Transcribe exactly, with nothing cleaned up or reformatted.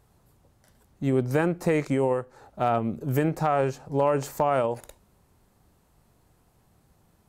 you would then take your um, Vintage large file